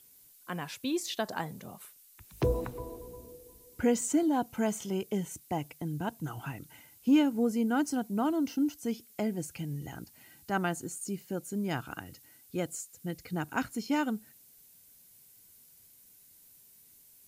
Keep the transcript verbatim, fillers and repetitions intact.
Anna Spieß, Stadt Allendorf. Priscilla Presley is back in Bad Nauheim. Hier, wo sie neunzehnhundertneunundfünfzig Elvis kennenlernt. Damals ist sie vierzehn Jahre alt. Jetzt, mit knapp achtzig Jahren,